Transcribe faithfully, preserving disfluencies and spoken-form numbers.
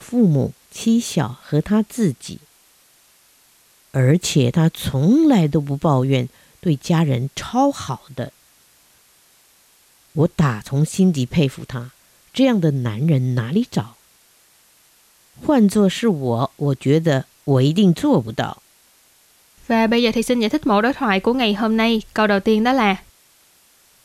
父母、妻小和他自己。而且他从来都不抱怨，对家人超好的。我打从心底佩服他，这样的男人哪里找？換作是我，我覺得我一定做不到。Và bây giờ thì xin giải thích mẫu đối thoại của ngày hôm nay. Câu đầu tiên đó là